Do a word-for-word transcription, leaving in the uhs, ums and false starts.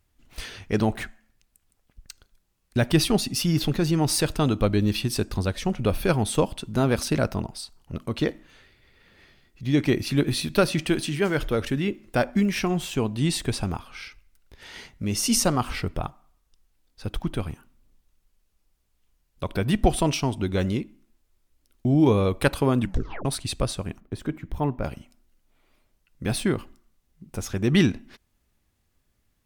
Et donc, la question, s'ils sont quasiment certains de ne pas bénéficier de cette transaction, tu dois faire en sorte d'inverser la tendance. Ok ? Tu dis, ok, si, le, si, si, je te, si je viens vers toi et que je te dis, tu as une chance sur dix que ça marche. Mais si ça ne marche pas, ça ne te coûte rien. Donc, tu as dix pour cent de chance de gagner ou euh, quatre-vingt-dix pour cent de chance qu'il ne se passe rien. Est-ce que tu prends le pari ? Bien sûr, ça serait débile.